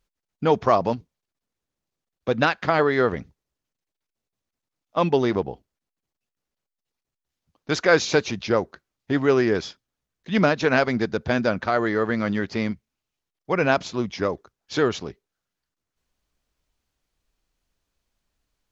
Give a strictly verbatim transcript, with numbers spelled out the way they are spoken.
No problem. But not Kyrie Irving. Unbelievable. This guy's such a joke. He really is. Can you imagine having to depend on Kyrie Irving on your team? What an absolute joke. Seriously.